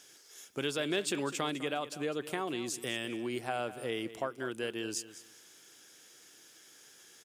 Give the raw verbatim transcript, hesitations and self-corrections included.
But as I mentioned, we're trying to get out to the other counties, and we have a partner that is